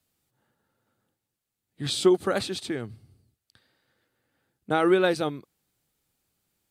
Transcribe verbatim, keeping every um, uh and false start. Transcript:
You're so precious to him. Now I realize I'm